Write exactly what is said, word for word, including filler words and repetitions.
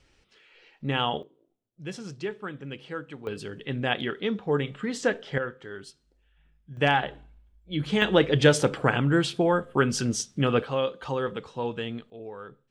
Now, this is different than the character wizard in that you're importing preset characters that you can't like adjust the parameters for. For instance, you know, the color, color of the clothing or